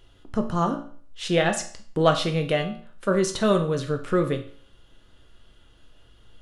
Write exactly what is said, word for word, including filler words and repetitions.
"Papa?" she asked, blushing again, for his tone was reproving.